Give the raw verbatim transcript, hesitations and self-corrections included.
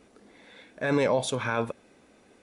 And they also have